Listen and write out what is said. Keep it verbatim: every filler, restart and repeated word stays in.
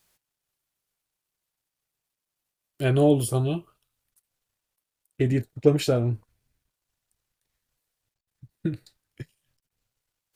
E ne oldu sana? Kediyi tutuklamışlar mı?